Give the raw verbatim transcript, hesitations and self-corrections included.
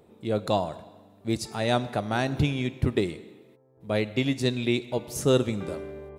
your God, which I am commanding you today, by diligently observing them.